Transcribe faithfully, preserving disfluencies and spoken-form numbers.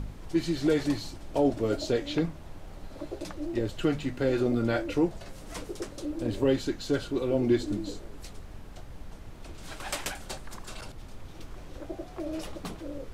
This is Leslie's old bird section. He has twenty pairs on the natural and is very successful at a long distance.